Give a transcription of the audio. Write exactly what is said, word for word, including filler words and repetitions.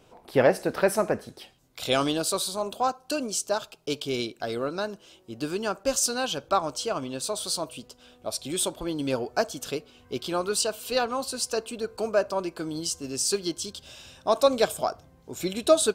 qui reste très sympathique. Créé en mille neuf cent soixante-trois, Tony Stark, aka Iron Man, est devenu un personnage à part entière en mille neuf cent soixante-huit, lorsqu'il eut son premier numéro attitré et qu'il endossia fièrement ce statut de combattant des communistes et des soviétiques en temps de guerre froide. Au fil du temps, ce